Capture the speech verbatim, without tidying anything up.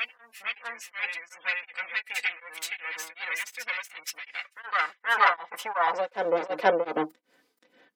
my parents' values of like, I'm happy to do it too, and, you know, you're still listening to me, like, well, well, if you are, I can do it, I can do it.